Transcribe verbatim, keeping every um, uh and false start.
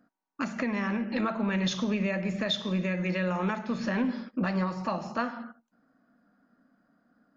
Azkenean, emakumeen eskubideak giza eskubideak direla onartu zen, baina ozta-ozta.